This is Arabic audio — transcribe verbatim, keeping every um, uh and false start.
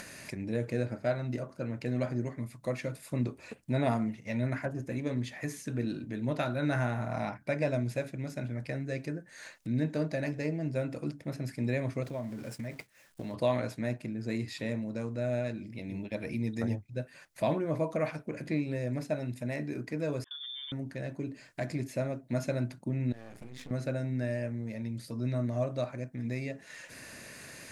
اسكندريه كده، ففعلا دي اكتر مكان الواحد يروح ما يفكرش يقعد في فندق. ان انا عم يعني انا حاسس تقريبا مش هحس بال- بالمتعه اللي انا هحتاجها لما اسافر مثلا في مكان زي كده. لان انت وانت هناك دايما زي ما انت قلت، مثلا اسكندريه مشهوره طبعا بالاسماك ومطاعم الاسماك اللي زي الشام وده وده، يعني مغرقين الدنيا صحيح. كده. فعمري ما افكر اروح اكل اكل مثلا فنادق وكده، بس ممكن اكل اكلة سمك مثلا تكون فريش مثلا، يعني مصطادينها النهارده، حاجات من دي.